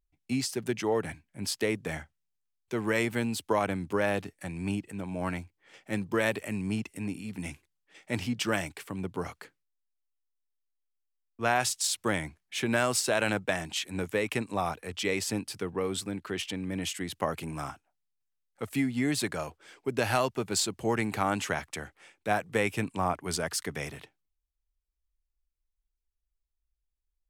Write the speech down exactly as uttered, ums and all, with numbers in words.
east of the Jordan, and stayed there. The ravens brought him bread and meat in the morning, and bread and meat in the evening, and he drank from the brook. Last spring, Chanel sat on a bench in the vacant lot adjacent to the Roseland Christian Ministries parking lot. A few years ago, with the help of a supporting contractor, that vacant lot was excavated.